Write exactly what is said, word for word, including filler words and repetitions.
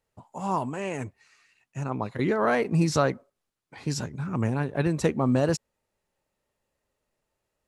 Oh man. And I'm like, are you all right? And he's like, he's like, nah, man, I, I didn't take my medicine.